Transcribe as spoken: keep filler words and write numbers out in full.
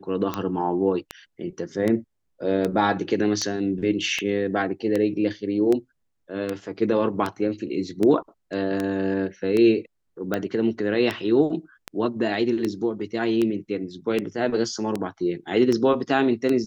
بكره ظهر مع باي. انت فاهم؟ آه بعد كده مثلا بنش، آه بعد كده رجل اخر يوم. آه فكده اربع ايام في الاسبوع. آه فايه وبعد كده ممكن اريح يوم، وابدا اعيد الاسبوع بتاعي من تاني. الاسبوع بتاعي بقسم اربع ايام، اعيد الاسبوع بتاعي من تاني